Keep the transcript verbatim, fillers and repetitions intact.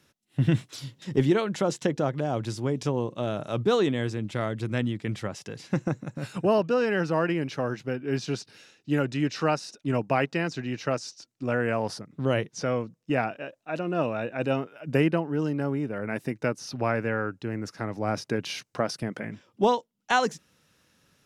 If you don't trust TikTok now, just wait till uh, a billionaire's in charge, and then you can trust it. Well, a billionaire's already in charge, but it's just, you know, do you trust, you know, ByteDance or do you trust Larry Ellison? Right. So, yeah, I, I don't know. I, I don't. They don't really know either, and I think that's why they're doing this kind of last-ditch press campaign. Well, Alex,